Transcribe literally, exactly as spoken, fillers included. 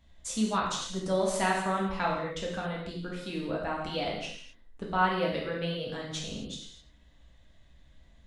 As he watched, the dull saffron powder took on a deeper hue about the edge, the body of it remaining unchanged.